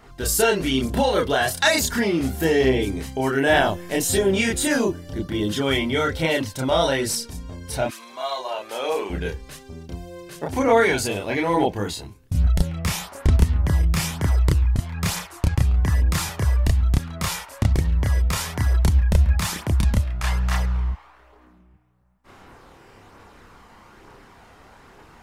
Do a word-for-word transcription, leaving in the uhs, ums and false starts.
The Sunbeam Polar Blast ice cream thing! Order now, and soon you too could be enjoying your canned tamales Tamala mode. Or put Oreos in it like a normal person.